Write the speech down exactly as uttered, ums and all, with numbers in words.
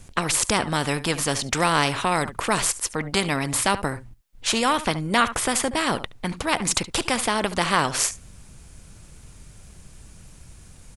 Our stepmother gives us dry, hard crusts for dinner and supper. She often knocks us about and threatens to kick us out of the house.